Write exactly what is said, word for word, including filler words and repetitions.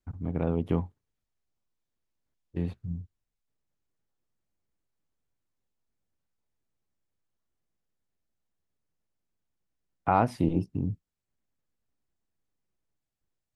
Me gradué yo. Es- ah, sí, sí.